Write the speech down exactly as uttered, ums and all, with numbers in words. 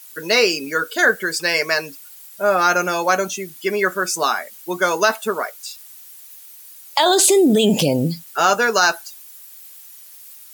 name, your character's name, and, oh, I don't know, why don't you give me your first line? We'll go left to right. Ellison Lincoln. Other left.